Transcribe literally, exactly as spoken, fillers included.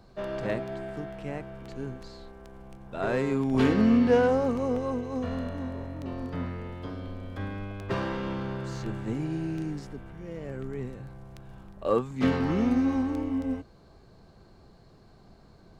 Tactful cactus by your window surveys the prairie of your room.